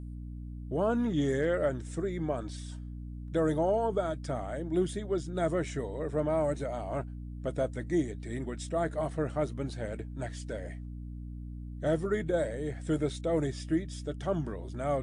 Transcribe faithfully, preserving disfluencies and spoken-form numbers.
One year and three months. During all that time Lucy was never sure, from hour to hour, but that the guillotine would strike off her husband's head next day. Every day through the stony streets the tumbrils now